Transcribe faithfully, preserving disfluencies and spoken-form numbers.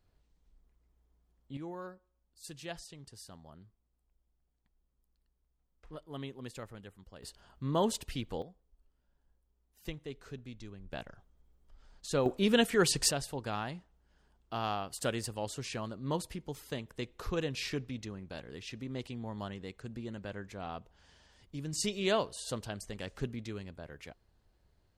you're suggesting to someone, let, let me let me start from a different place. Most people think they could be doing better. So even if you're a successful guy, uh, studies have also shown that most people think they could and should be doing better. They should be making more money. They could be in a better job. Even C E Os sometimes think I could be doing a better job.